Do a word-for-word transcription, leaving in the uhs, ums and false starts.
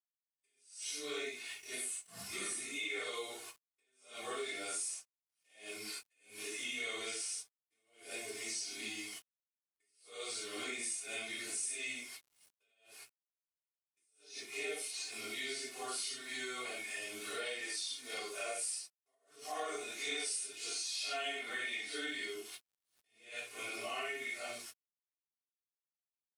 Truly, if, if the ego is unworthiness, and, and the ego is the only thing that needs to be exposed or released, then you can see that it's such a gift, and the music works through you, and, and right, it's, you know, that's part of the gifts that just shine and radiate through you. And yet, when the mind becomes